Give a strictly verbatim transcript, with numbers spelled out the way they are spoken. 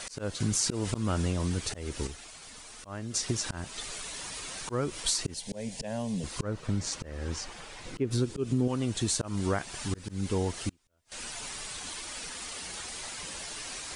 certain silver money on the table, finds his hat, gropes his way down the broken stairs, gives a good morning to some rat-ridden doorkeeper,